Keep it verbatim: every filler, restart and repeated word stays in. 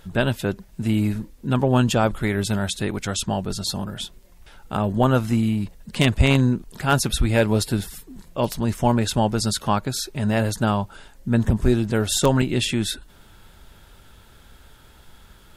benefit the number one job creators in our state, which are small business owners. Uh, one of the campaign concepts we had was to f- ultimately form a small business caucus, and that has now been completed. There are so many issues